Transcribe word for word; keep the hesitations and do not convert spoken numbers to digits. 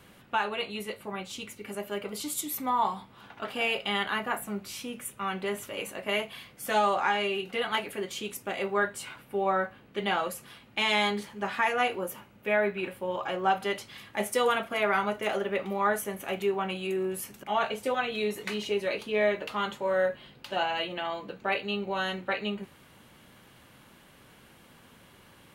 but I wouldn't use it for my cheeks because I feel like it was just too small, okay? And I got some cheeks on this face, okay? So I didn't like it for the cheeks, but it worked for the nose. And the highlight was very beautiful. I loved it. I still want to play around with it a little bit more since I do want to use, I still want to use these shades right here, the contour, the, you know, the brightening one, brightening